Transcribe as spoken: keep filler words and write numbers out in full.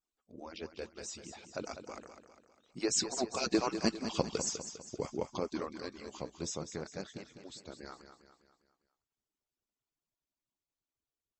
وجد المسيح الأكبر. يسوع قادر أن يخلص، وهو قادر أن يخلصك أخي المستمع.